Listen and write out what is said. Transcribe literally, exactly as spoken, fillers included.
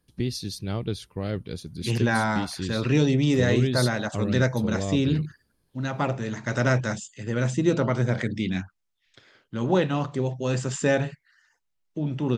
species now described as a distinct es la, species. O sea, el río divide, ahí está la, la frontera con Brasil. Una parte de las cataratas es de Brasil y otra parte es de Argentina. Lo bueno es que vos podés hacer un tour